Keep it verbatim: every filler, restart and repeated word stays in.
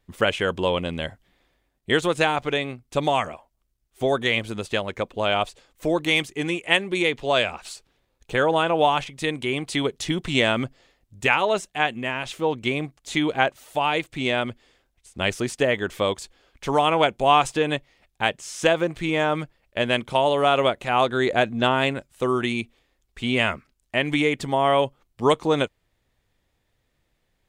Fresh air blowing in there. Here's what's happening tomorrow. Four games in the Stanley Cup playoffs. Four games in the N B A playoffs. Carolina, Washington, game two at two p.m. Dallas at Nashville, game two at five p.m. It's nicely staggered, folks. Toronto at Boston at seven p.m. and then Colorado at Calgary at nine thirty p.m. N B A tomorrow, Brooklyn at